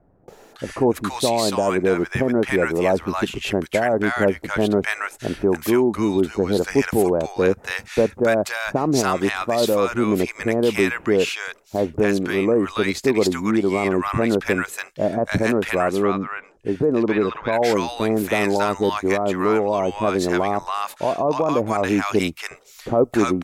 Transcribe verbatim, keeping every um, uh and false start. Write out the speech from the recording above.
Of course, he signed over there with Penrith. He had a relationship with Trent Barrett, who coached for Penrith, and Phil Gould, who was the head of football out there. But uh, somehow this photo of him in a Canterbury shirt has been released, but he's still got a year to run on Penrith, and, uh, at Penrith rather. And there's been a little bit of trolling. Fans don't like it. Jerome Luai is having a laugh. I, I wonder how he can cope with his